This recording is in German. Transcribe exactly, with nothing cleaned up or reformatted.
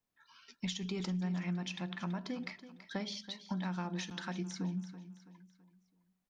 Er studierte in seiner Heimatstadt Grammatik, Recht und arabische Tradition.